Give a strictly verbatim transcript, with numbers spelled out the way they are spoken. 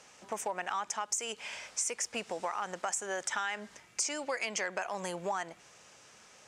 perform an autopsy. Six people were on the bus at the time. Two were injured, but only one